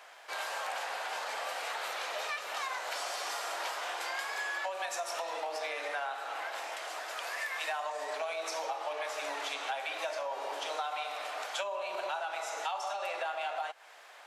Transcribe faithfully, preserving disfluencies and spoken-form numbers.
Poďme sa spolu pozrieť na finálovú trojicu a poďme si určiť aj víťazov. Určil nami Joe Lim, Aramis, Austrálie, dámy a páni.